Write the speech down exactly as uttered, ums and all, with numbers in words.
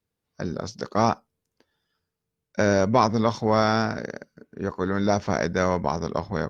الأصدقاء. بعض الأخوة يقولون لا فائدة، وبعض الأخوة